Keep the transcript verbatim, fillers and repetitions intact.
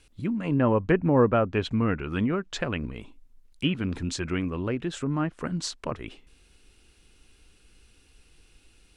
You may know a bit more about this murder than you're telling me, even considering the latest from my friend Spotty.